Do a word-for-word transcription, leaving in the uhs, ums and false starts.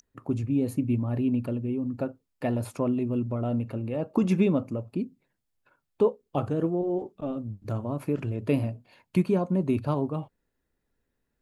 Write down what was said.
कुछ भी ऐसी बीमारी निकल गई, उनका कोलेस्ट्रॉल लेवल बड़ा निकल गया, कुछ भी मतलब कि, तो अगर वो अ, दवा फिर लेते हैं, क्योंकि आपने देखा होगा